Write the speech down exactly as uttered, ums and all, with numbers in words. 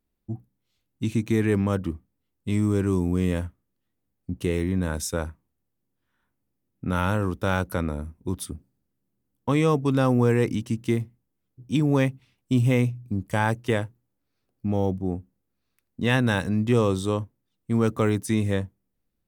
ikikere mmadụ inwere onwe ya nke iri na asaa na-arụte aka na otu, onye ọbụla nwere ikike inwe ihe nke aka ma ọ bụ ya na ndị ọzọ inwekọrịta ihe.